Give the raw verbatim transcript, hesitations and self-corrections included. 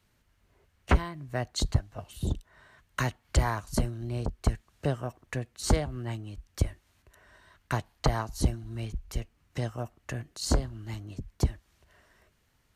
Canned vegetables qattaarsiunniittut piqortut siernangittun qattaarsiummiittut piqortut siernangittun